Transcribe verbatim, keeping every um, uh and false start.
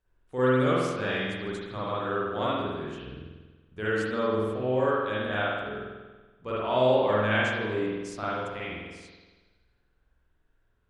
For in those things which come under one division, there is no before and after, but all are naturally simultaneous.